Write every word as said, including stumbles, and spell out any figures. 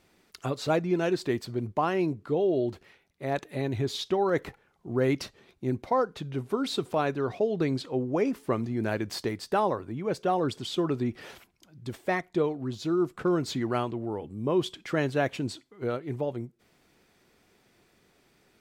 outside the United States have been buying gold at an historic rate, in part to diversify their holdings away from the United States dollar. The U S dollar is the sort of the de facto reserve currency around the world. Most transactions uh, involving